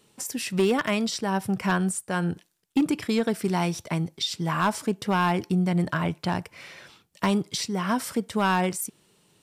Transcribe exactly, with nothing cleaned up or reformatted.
Falls du schwer einschlafen kannst, dann integriere vielleicht ein Schlafritual in deinen Alltag. Ein Schlafritual